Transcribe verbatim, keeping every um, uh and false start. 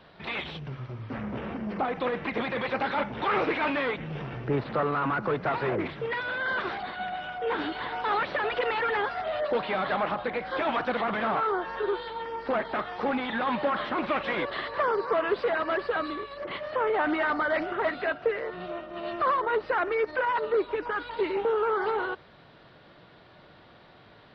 তাই তোর এই পৃথিবীতে বেঁচে থাকার কোনো অধিকার নেই। পিস্তল নামা কইতাছে। না না, আমার স্বামীকে মেরো না। ওকে আজ আমার হাত থেকে কেউ বাঁচাতে পারবে না। ও একটা খুনি, লম্পট, সন্ত্রাসী। তারপরে সে আমার স্বামী, তাই আমি আমার এক ভাইয়ের কাছে আমার স্বামী প্রাণ ভিক্ষে চাচ্ছি।